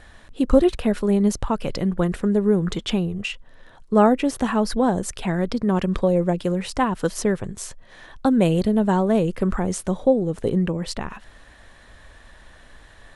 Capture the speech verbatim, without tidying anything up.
He put it carefully in his pocket and went from the room to change. Large as the house was, Kara did not employ a regular staff of servants. A maid and a valet comprised the whole of the indoor staff.